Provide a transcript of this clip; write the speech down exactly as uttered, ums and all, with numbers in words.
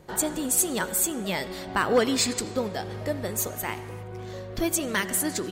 坚定信仰信念，把握历史主动的根本所在，推进马克思主义